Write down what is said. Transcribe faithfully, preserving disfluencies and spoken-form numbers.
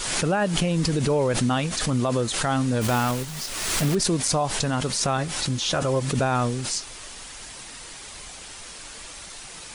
The lad came to the door at night when lovers crowned their vows, and whistled soft and out of sight in shadow of the boughs.